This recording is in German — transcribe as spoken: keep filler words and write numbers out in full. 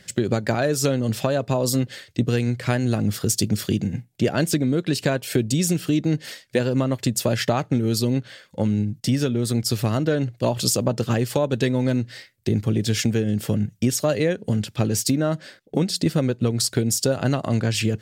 Spiel über Geiseln und Feuerpausen, die bringen keinen langfristigen Frieden. Die einzige Möglichkeit für diesen Frieden wäre immer noch die Zwei-Staaten-Lösung. Um diese Lösung zu verhandeln, braucht es aber drei Vorbedingungen: den politischen Willen von Israel und Palästina und die Vermittlungskünste einer engagierten